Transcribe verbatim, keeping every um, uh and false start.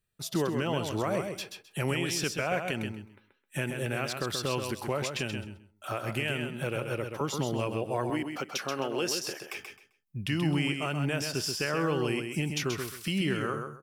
Stuart, Stuart Mill is right. right. And we and need to sit back, back and, and, and, and ask ourselves the question, uh, again, at a, at a personal level, are we paternalistic? Do we unnecessarily interfere